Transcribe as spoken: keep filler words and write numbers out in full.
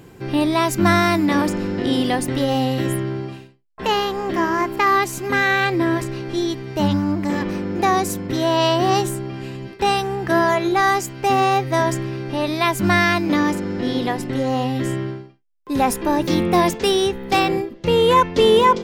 en las manos y los pies. Tengo dos manos y tengo dos pies. Tengo los dedos en las manos y los pies. Los pollitos dicen pío, pío,